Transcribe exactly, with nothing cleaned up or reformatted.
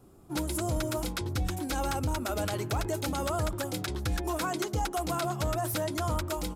muzuba naba mama banalikwate ku maboko muhanjike ko ngwaba obese nyoko